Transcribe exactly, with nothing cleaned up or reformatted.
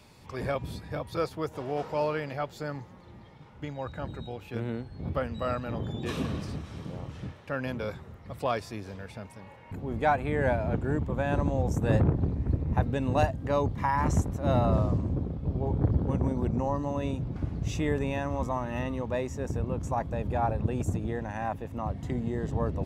It helps helps us with the wool quality and helps them be more comfortable should mm-hmm. environmental conditions yeah. turn into a fly season or something. We've got here a, a group of animals that have been let go past um, when we would normally shear the animals on an annual basis. It looks like they've got at least a year and a half, if not two years worth of